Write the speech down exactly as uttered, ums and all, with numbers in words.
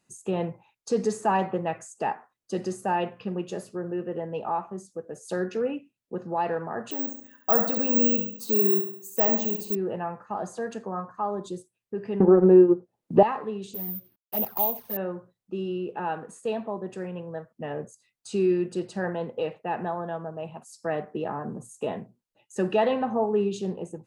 skin to decide the next step, to decide, can we just remove it in the office with a surgery with wider margins, or do we need to send you to an onco- a surgical oncologist who can remove that lesion and also the um, sample the draining lymph nodes to determine if that melanoma may have spread beyond the skin. So getting the whole lesion is a